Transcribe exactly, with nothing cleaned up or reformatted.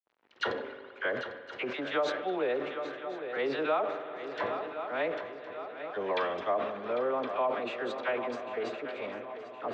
Okay. Take the adjustable lid, raise it up, right? Lower on top. Lower on top, make sure it's tight against the base if you can.